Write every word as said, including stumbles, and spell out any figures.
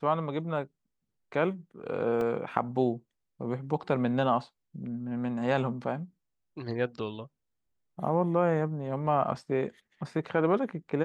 طبعا لما جبنا كلب آه، حبوه وبيحبوه اكتر مننا اصلا من, من عيالهم، فاهم؟ بجد والله. اه والله يا ابني، هما اصل اصل خلي بالك الكلاب